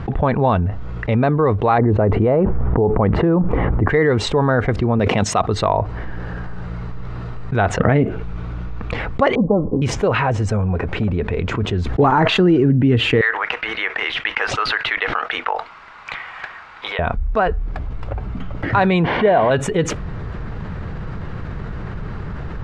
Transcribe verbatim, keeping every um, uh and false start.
Bullet point one, a member of Blaggers I T A. Bullet point two, the creator of Stormare fifty-one that can't stop us all. That's it. Right. But he still has his own Wikipedia page, which is... Well, actually, it would be a shared Wikipedia page because those are two different people. Yeah, but... I mean, still, it's... it's